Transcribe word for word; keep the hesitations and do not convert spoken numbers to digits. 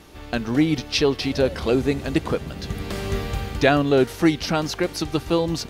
and read Chillcheetah Clothing and Equipment. Download free transcripts of the films